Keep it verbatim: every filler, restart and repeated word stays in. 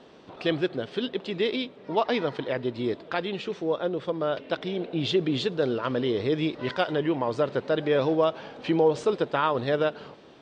تلامذتنا في الابتدائي وايضا في الاعداديات قاعدين نشوفوا انه فما تقييم ايجابي جدا للعمليه هذه. لقائنا اليوم مع وزاره التربيه هو في موصله التعاون هذا